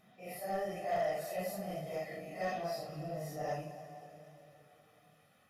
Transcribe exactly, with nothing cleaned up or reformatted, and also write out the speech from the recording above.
está dedicada expresamente a criticar las opiniones de David.